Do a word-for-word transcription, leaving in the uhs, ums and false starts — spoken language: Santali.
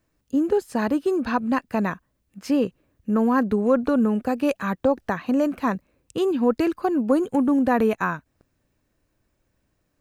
ᱤᱧ ᱫᱚ ᱥᱟᱹᱨᱤᱜᱮᱧ ᱵᱷᱟᱵᱽᱱᱟᱜ ᱠᱟᱱᱟ ᱡᱮ ᱱᱚᱶᱟ ᱫᱩᱣᱟᱹᱨ ᱫᱚ ᱱᱚᱝᱠᱟ ᱜᱮ ᱟᱴᱚᱠ ᱛᱟᱦᱮᱸ ᱞᱮᱱᱠᱷᱟᱱ ᱤᱧ ᱦᱳᱴᱮᱞ ᱠᱷᱚᱱ ᱵᱟᱹᱧ ᱩᱰᱩᱠ ᱫᱟᱲᱮᱭᱟᱜᱼᱟ ᱾